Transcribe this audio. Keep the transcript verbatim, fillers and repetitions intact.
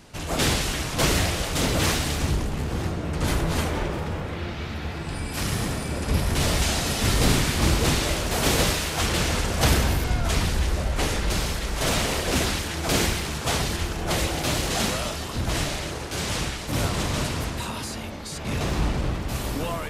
Passing skill. Warrior.